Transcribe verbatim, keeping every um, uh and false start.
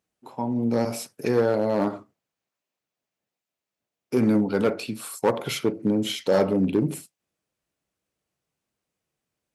Kommen, dass er in einem relativ fortgeschrittenen Stadium Lymph